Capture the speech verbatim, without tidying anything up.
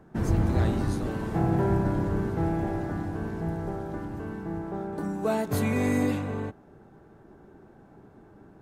Sentirai isso. Où vas-tu?